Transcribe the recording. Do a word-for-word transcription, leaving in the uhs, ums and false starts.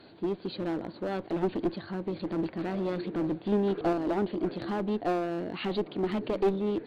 السياسي، شراء الأصوات، العنف الانتخابي، خطاب الكراهية، الخطاب الديني، العنف الانتخابي، حاجات كما هكا اللي